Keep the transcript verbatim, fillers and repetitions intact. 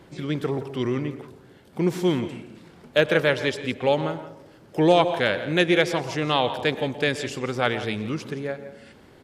e do interlocutor único, que, no fundo, através deste diploma, coloca na Direção Regional, que tem competências sobre as áreas da indústria,